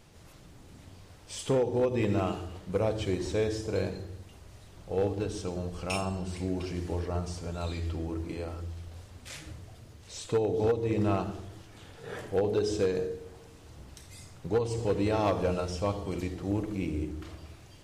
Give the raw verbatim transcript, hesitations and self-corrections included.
Sto godina, braćo i sestre, ovdje se u ovom hramu služi božanstvena liturgija. Sto godina ovdje se Gospod javlja na svakoj liturgiji